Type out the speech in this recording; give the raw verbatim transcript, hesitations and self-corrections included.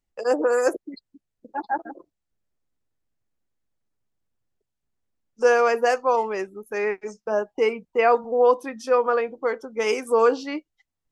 Aham. Não, mas é bom mesmo. Você tá- tem, ter algum outro idioma além do português hoje